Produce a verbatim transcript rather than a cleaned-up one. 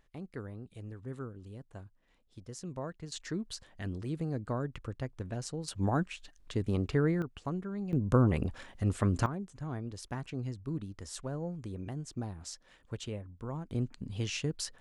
Anchoring in the river Lieta, he disembarked his troops and, leaving a guard to protect the vessels, marched to the interior, plundering and burning, and from time to time dispatching his booty to swell the immense mass which he had brought in his ships